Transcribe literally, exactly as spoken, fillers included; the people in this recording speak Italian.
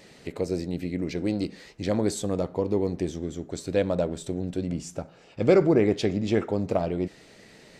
che cosa significhi luce, quindi diciamo che sono d'accordo con te su, su questo tema da questo punto di vista. È vero pure che c'è chi dice il contrario, che